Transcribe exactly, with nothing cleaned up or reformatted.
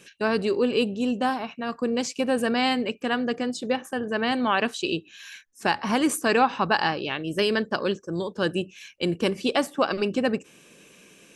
يقعد يقول ايه الجيل ده، احنا ما كناش كده زمان، الكلام ده كانش بيحصل زمان، ما اعرفش ايه. فهل الصراحة بقى يعني زي ما انت قلت النقطة دي، ان كان في أسوأ من كده بكتير